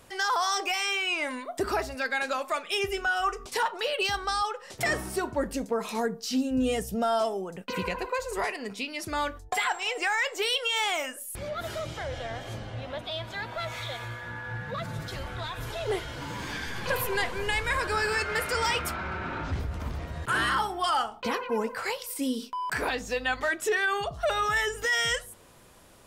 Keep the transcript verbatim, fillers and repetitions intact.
in the whole game. The questions are gonna go from easy mode to medium mode to super duper hard genius mode. If you get the questions right in the genius mode, that means you're a genius. If you want to go further, you must answer a question. What's two plus two? That's Nightmare Hugger with Mister Light. Ow! That boy crazy. Question number two, who is this?